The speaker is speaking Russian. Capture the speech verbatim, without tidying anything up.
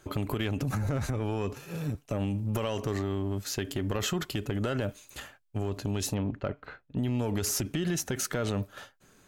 конкурентам. Вот. Там брал тоже всякие брошюрки и так далее. Вот, и мы с ним так немного сцепились, так скажем.